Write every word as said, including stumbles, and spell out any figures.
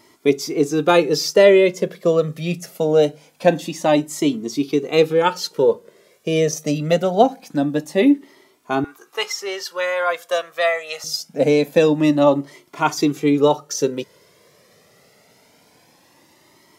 which is about as stereotypical and beautiful a countryside scene as you could ever ask for. Here's the Middle Loch, number two, and this is where I've done various uh, filming on passing through lochs and me.